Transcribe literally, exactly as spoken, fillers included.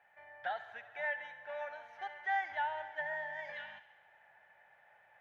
दस केड़ी कोल सुच्चे यार दे